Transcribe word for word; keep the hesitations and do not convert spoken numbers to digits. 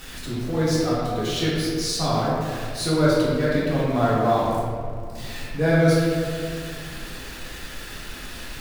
to hoist up to the ship's side so as to get it on my raft. Then just